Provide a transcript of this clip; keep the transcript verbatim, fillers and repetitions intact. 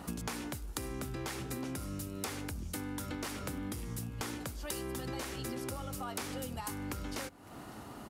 treats, but they've been disqualified for doing that.